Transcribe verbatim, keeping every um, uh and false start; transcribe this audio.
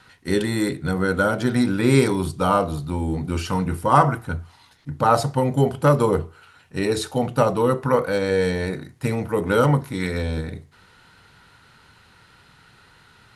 Ele, na verdade, ele lê os dados do, do chão de fábrica e passa para um computador. Esse computador pro- é, tem um programa que é